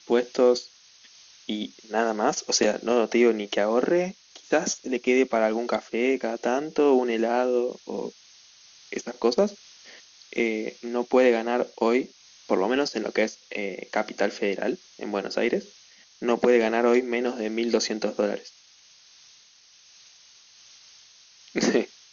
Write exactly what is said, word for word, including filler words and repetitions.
puestos y nada más. O sea, no te digo ni que ahorre, quizás le quede para algún café cada tanto, un helado o esas cosas. Eh, no puede ganar hoy, por lo menos en lo que es eh, Capital Federal, en Buenos Aires, no puede ganar hoy menos de mil doscientos dólares.